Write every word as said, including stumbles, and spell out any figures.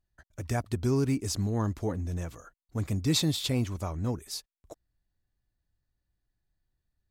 Adaptability is more important than ever. When conditions change without notice,